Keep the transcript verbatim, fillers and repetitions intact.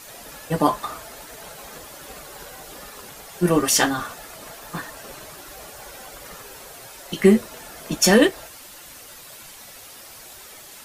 やば。うろうろしちゃうな。あ、行く？行っちゃう？